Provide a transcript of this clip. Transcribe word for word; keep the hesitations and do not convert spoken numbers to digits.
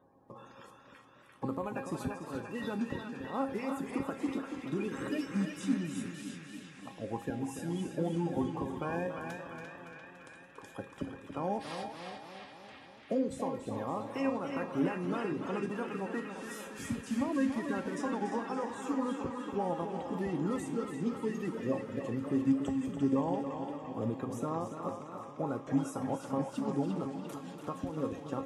On a pas mal d'accessoires déjà mis pour la caméra et c'est plutôt pratique de les réutiliser. On referme ici, on ouvre le coffret, coffret tout étanche, on sort la caméra et on attaque l'animal qu'on avait déjà présenté effectivement, mais qui était intéressant de revoir. Alors sur le plan, on va retrouver le slot micro S D, alors avec un micro S D tout dedans, on la met comme ça, hop, on appuie, ça rentre, un petit bout d'ongle, parfois on est avec un